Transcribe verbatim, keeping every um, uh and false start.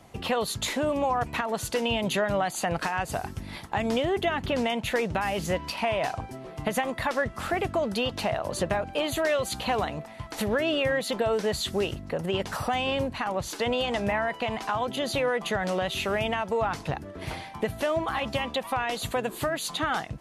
kills two more Palestinian journalists in Gaza. A new documentary by Zeteo has uncovered critical details about Israel's killing three years ago this week of the acclaimed Palestinian-American Al Jazeera journalist Shireen Abu Akleh. The film identifies for the first time